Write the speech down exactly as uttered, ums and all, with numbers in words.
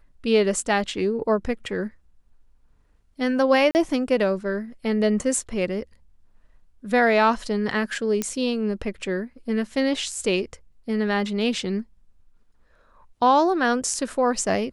be it a statue or picture. And the way they think it over and anticipate it, very often actually seeing the picture in a finished state in imagination, all amounts to foresight